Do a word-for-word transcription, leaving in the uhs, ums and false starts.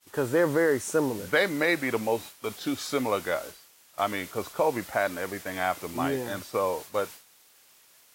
Because they're very similar. They may be the most, the two similar guys. I mean, because Kobe patented everything after Mike. Yeah. And so, but